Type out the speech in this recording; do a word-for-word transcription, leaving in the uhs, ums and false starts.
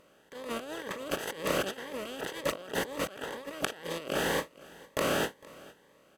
तो मूल रूप से नीचे और ऊपर होना चाहिए।